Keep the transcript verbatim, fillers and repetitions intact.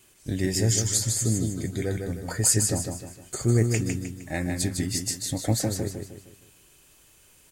Les ajouts symphoniques de l'album précédent, Cruelty and the Beast, sont conservés.